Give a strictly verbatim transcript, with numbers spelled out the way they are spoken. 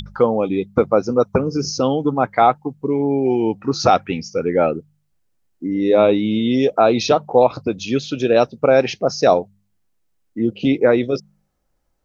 macacão ali, fazendo a transição do macaco pro, pro Sapiens, tá ligado? E aí, aí já corta disso direto pra era espacial. E o que aí você